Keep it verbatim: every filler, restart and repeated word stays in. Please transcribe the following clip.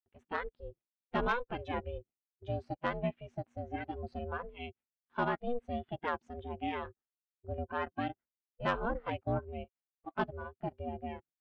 پاکستان کی تمام پنجابی جو ستانوے فیصد سے زیادہ مسلمان ہیں خواتین سے خطاب سمجھا گیا۔ گلوکار پر لاہور ہائی کورٹ میں مقدمہ کر دیا گیا۔